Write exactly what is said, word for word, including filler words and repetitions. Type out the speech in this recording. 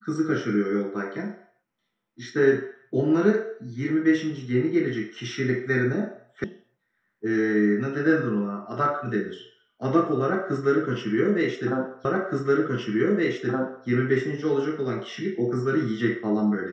Kızı kaçırıyor yoldayken. İşte onları yirmi beşinci yeni gelecek kişiliklerine e, ne denir ona? Adak mı denir? Adak olarak kızları kaçırıyor ve işte olarak kızları kaçırıyor ve işte yirmi beşinci olacak olan kişilik o kızları yiyecek falan böyle.